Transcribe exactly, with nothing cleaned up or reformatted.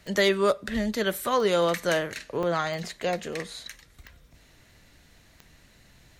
They printed a folio of the Rhode Island schedules.